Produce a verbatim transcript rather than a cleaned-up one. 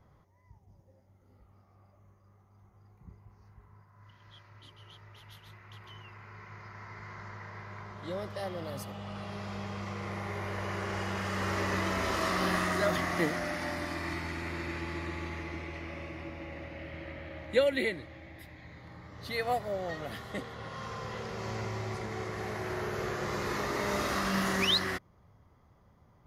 እየመጣ ያለው ነው ሰው ይኸውልህ ሼባ ቆሞላ